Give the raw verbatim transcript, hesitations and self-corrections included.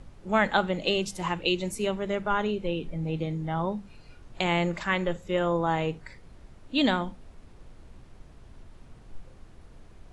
weren't of an age to have agency over their body, they and they didn't know, and kind of feel like, you know,